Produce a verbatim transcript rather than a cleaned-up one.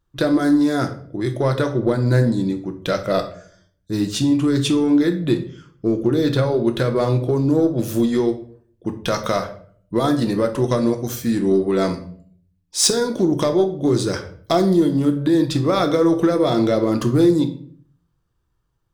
tamanya ku bikwata ku bwannannyini ku ttaka, ekintu ekyongedde okuleetawo obutabanguko n'obuvuyo ku ttaka, bangi ne batuuka n'okufiirwa obulamu. Ssenkulu Kaboggoza annyonnyodde nti baagala okulaba ng'abantu beenyi